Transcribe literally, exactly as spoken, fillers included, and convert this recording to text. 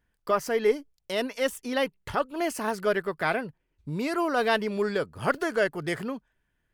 कसैले एनएसईलाई ठग्ने साहस गरेको कारण मेरो लगानी मूल्य घट्दै गएको देख्नु